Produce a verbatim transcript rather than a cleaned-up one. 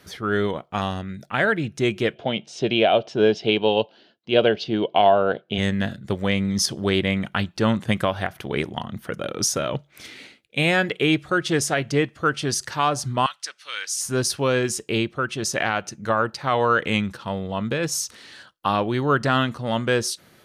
through. Um, I already did get Point City out to the table. The other two are in the wings waiting. I don't think I'll have to wait long for those, so. And a purchase, I did purchase Cosmoctopus. This was a purchase at Guard Tower in Columbus. Uh, we were down in Columbus